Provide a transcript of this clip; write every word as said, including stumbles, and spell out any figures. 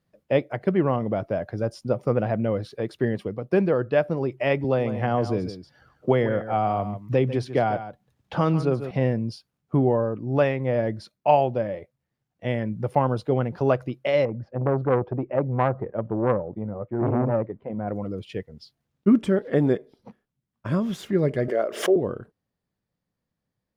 egg, I could be wrong about that because that's something that I have no ex- experience with. But then there are definitely egg-laying houses, houses where um, they've, they've just, just got, got tons, tons of, of hens who are laying eggs all day. And the farmers go in and collect the eggs, and those go to the egg market of the world. You know, if you're eating an egg, it came out of one of those chickens. Who tur- and the, I almost feel like I got four.